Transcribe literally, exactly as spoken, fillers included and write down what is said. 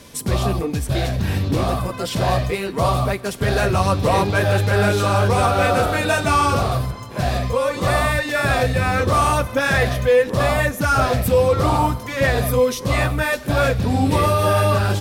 Special und es geht niemand wird der Schlag will. Rawback, der Spieler laut, Rawback, der Spieler laut, Rawback, der Spieler laut. Oh yeah, yeah, yeah, Rawback spielt besser und so laut wie es so stimmt wird.